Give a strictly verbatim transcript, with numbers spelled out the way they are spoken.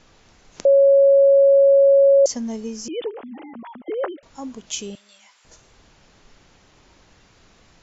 Персонализированная модель обучения.